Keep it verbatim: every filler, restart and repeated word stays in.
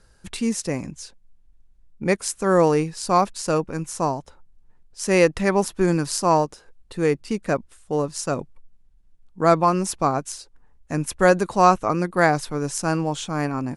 tea stains. Mix thoroughly soft soap and salt. Say a tablespoon of salt to a teacup full of soap. Rub on the spots and spread the cloth on the grass where the sun will shine on it.